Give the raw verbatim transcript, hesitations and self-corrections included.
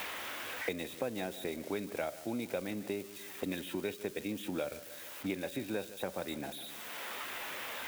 En España se encuentra únicamente en el sureste peninsular y en las Islas Chafarinas.